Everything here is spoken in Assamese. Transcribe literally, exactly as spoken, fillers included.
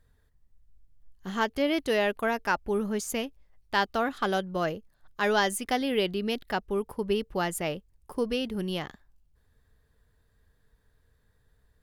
হাতেৰে তৈয়াৰ কৰা কাপোৰ হৈছে তাঁতৰ শালত বয় আৰু আজিকালি ৰেডিমেড কাপোৰ খুবেই পোৱা যায় খুবেই ধুনীয়া